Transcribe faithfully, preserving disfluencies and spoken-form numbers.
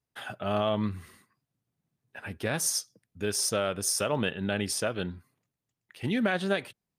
Um, and I guess this uh, this settlement in ninety-seven. Can you imagine that?